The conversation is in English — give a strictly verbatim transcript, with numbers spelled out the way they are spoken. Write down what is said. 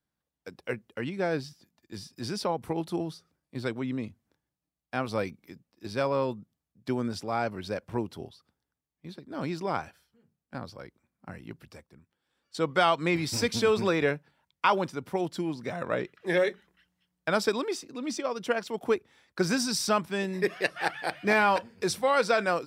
are, are you guys, is, is this all Pro Tools? He's like, what do you mean? I was like, is L L doing this live or is that Pro Tools? He's like, no, he's live. I was like, all right, you're protecting him. So about maybe six shows later, I went to the Pro Tools guy, right? Right. And I said, let me see, let me see all the tracks real quick, because this is something. Now, as far as I know,